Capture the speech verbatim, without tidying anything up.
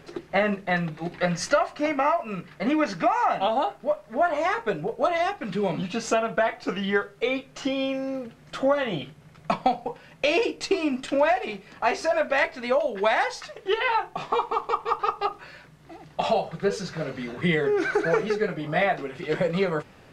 and and and stuff came out, and and he was gone. Uh huh. What what happened? What what happened to him? You just sent him back to the year eighteen twenty. Oh, eighteen twenty? I sent him back to the old West? Yeah. Oh, this is gonna be weird. Boy, he's gonna be mad when he, when he ever.